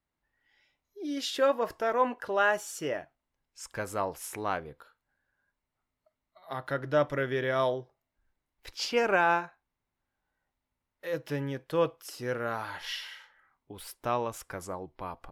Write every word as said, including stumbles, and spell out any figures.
«Еще во втором классе», — сказал Славик. «А когда проверял?» «Вчера». «Это не тот тираж», — устало сказал папа.